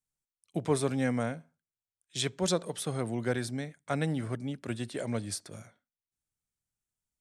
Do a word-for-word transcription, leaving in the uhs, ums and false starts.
Upozorňujeme, že pořad obsahuje vulgarismy a není vhodný pro děti a mladistvé.